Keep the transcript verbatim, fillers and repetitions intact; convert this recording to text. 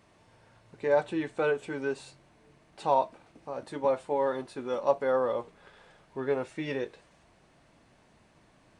Okay, after you fed it through this top uh, two by four into the up arrow, we're going to feed it